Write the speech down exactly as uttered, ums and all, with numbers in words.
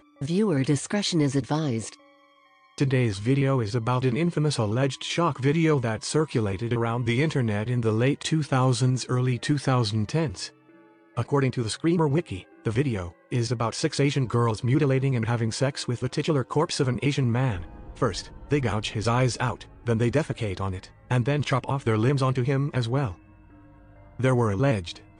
Viewer discretion is advised. Today's video is about an infamous alleged shock video that circulated around the internet in the late two thousands, early twenty tens. According to the Screamer Wiki, the video is about six Asian girls mutilating and having sex with the titular corpse of an Asian man. First, they gouge his eyes out, then they defecate on it, and then chop off their limbs onto him as well. There were alleged